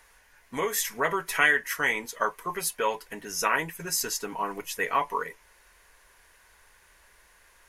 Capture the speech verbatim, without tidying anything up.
Most rubber-tired trains are purpose-built and designed for the system on which they operate.